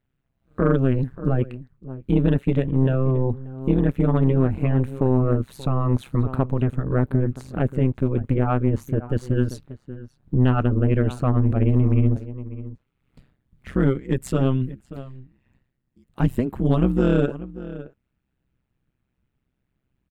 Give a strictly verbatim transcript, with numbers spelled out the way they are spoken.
early, like even if you didn't know, even if you only knew a handful of songs from a couple different records, I think it would be obvious that this is not a later song by any means. True. It's um. I think one of the